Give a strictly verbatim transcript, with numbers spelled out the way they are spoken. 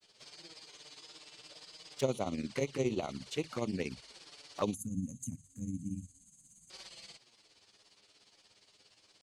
Cho rằng cái cây làm chết con mình, ông Sơn đã chặt cây đi.